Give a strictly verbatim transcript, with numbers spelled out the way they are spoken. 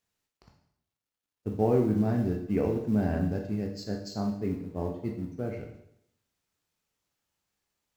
The boy reminded the old man that he had said something about hidden treasure.